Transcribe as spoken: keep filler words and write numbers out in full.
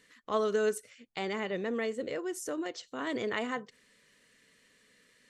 all of those. And I had to memorize them. It was so much fun. And I had